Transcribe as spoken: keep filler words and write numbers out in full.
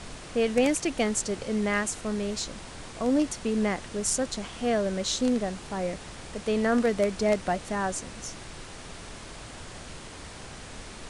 They advanced against it in mass formation, only to be met with such a hail of machine-gun fire that they numbered their dead by thousands.